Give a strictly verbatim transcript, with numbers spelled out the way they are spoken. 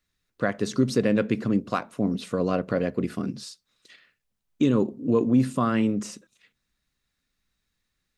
practice groups that end up becoming platforms for a lot of private equity funds. You know, what we find